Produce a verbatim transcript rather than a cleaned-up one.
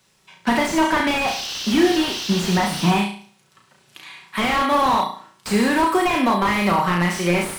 私の加盟有利にしますね。あれはもうじゅうろくねんも前のお話です。